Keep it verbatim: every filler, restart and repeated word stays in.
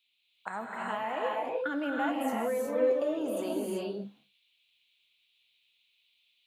Okay, I mean, that's really easy.